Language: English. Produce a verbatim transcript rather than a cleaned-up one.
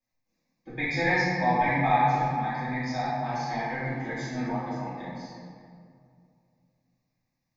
The picturesque cobbling paths of Maslenitsa are scattered to traditional water fountains.